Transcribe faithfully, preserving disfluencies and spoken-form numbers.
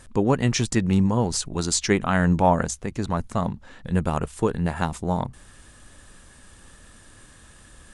But what interested me most was a straight iron bar as thick as my thumb and about a foot and a half long.